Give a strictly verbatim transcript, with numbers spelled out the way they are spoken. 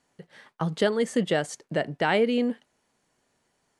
I'll gently suggest that dieting